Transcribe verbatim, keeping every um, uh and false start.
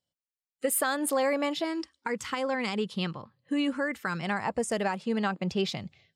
The sons Larry mentioned are Tyler and Eddie Campbell, who you heard from in our episode about human augmentation,